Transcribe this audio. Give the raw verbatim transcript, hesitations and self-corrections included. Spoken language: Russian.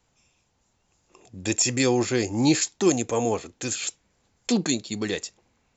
да тебе уже ничто не поможет ты ж тупенький блядь